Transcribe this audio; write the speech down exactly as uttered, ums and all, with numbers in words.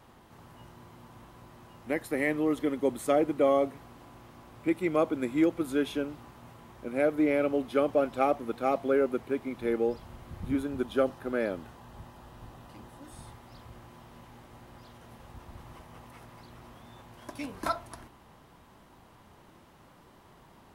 Next, the handler is going to go beside the dog, pick him up in the heel position, and have the animal jump on top of the top layer of the picking table using the jump command. King, up.